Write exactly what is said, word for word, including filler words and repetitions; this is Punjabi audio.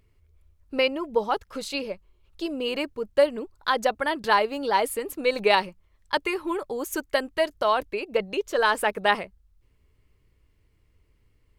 ਮੈਨੂੰ ਬਹੁਤ ਖੁਸ਼ੀ ਹੈ ਕੀ ਮੇਰੇ ਪੁੱਤਰ ਨੂੰ ਅੱਜ ਆਪਣਾ ਡਰਾਈਵਿੰਗ ਲਾਇਸੈਂਸ ਮਿਲ ਗਿਆ ਹੈ ਅਤੇ ਹੁਣ ਉਹ ਸੁਤੰਤਰ ਤੌਰ 'ਤੇ ਗੱਡੀ ਚੱਲਾ ਸਕਦਾ ਹੈ।